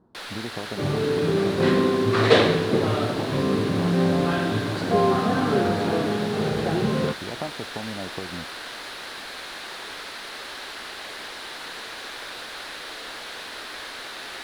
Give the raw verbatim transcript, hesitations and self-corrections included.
A tam sa spomínajú povedzme.